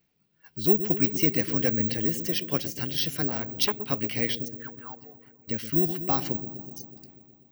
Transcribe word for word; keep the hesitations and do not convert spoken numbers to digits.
So publiziert der fundamentalistisch-protestantische Verlag Czech Publications Der Fluch Baphomets.